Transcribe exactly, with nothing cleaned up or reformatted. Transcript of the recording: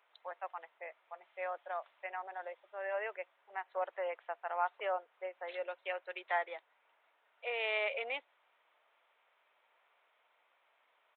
puesto con este con este otro fenómeno, el discurso de odio, que es una suerte de exacerbación de esa ideología autoritaria. Eh, en es